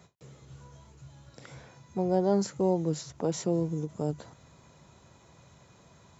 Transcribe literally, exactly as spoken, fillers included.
магаданская область поселок дукат